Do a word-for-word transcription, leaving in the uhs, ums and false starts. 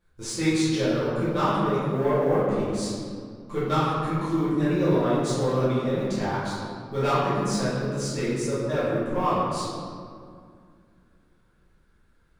The States General could not make war or peace, could not conclude any alliance or levy any tax without the consent of the states of every province.